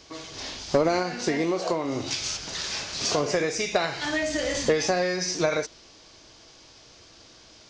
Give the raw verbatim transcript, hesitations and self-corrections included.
Ahora seguimos con, con cerecita. A ver, cerecita. Esa es la receta.